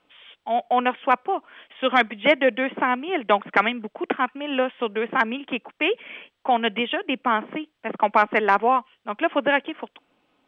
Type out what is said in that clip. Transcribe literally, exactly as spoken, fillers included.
on, on ne reçoit pas sur un budget de deux cent mille. Donc, c'est quand même beaucoup, trente mille là, sur deux cent mille qui est coupé, qu'on a déjà dépensé parce qu'on pensait l'avoir. Donc là, il faut dire, OK, il faut